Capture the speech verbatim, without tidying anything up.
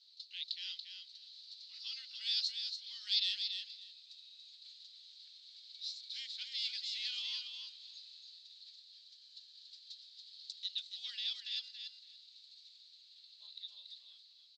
Hey, count. one hundred crest, four right in. two fifty, you can see it all. Into four left in. Fuck it.